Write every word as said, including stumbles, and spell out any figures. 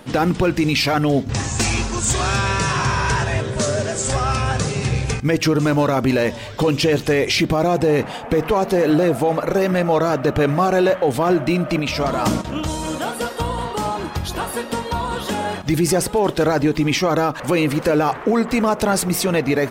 Dan Păltinișanu. Meciuri memorabile, concerte și parade, pe toate le vom rememora de pe Marele Oval din Timișoara. Divizia Sport Radio Timișoara vă invită la ultima transmisiune directă